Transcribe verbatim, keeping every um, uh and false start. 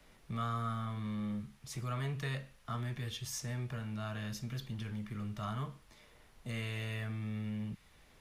ma um, sicuramente a me piace sempre andare, sempre spingermi più lontano e um,